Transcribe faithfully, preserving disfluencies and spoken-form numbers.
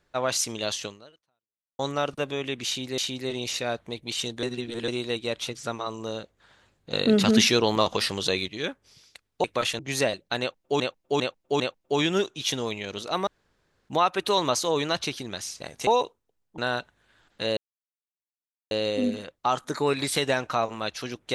savaş simülasyonları. Onlarda böyle bir şeyler, şeyler inşa etmek, bir şey birileriyle gerçek zamanlı Hı e, hı. çatışıyor olmak hoşumuza gidiyor. O ilk başta güzel. Hani o, o, o, oyunu için oynuyoruz ama muhabbeti olmasa oyunlar çekilmez. Yani te- o bana, e, Hı. e, artık o liseden kalma çocukken